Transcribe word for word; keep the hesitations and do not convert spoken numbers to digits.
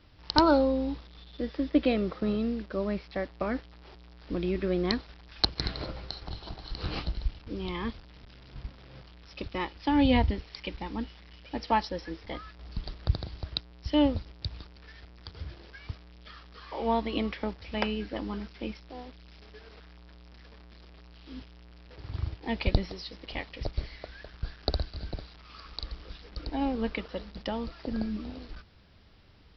Hello, this is the Game Queen. Go away, start bar. What are you doing there? Yeah. Skip that. Sorry you had to skip that one. Let's watch this instead. So, while the intro plays, I want to play stuff. Okay, this is just the characters. Oh, look, it's a dolphin.